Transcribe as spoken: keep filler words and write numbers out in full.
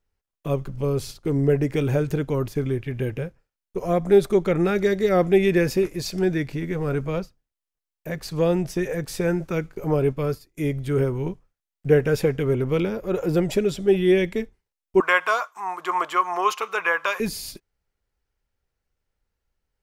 आपके पास कोई medical health record से रिलेटेड डाटा है, तो आपने इसको करना क्या कि आपने ये जैसे इसमें देखिए कि हमारे पास एक्स वन से एक्स एन तक हमारे पास एक जो है वो डाटा सेट अवेलेबल है, और अजम्पशन उसमें ये है कि वो डाटा जो जो मोस्ट ऑफ द डाटा इस